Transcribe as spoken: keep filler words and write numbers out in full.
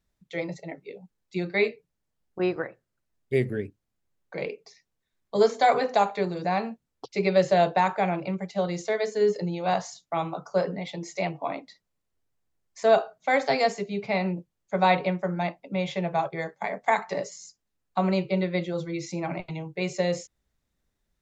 during this interview. Do you agree? We agree. We agree. Great. Well, let's start with Doctor Liu then, to give us a background on infertility services in the U S from a clinician standpoint. So first, I guess if you can provide information about your prior practice. How many individuals were you seeing on an annual basis?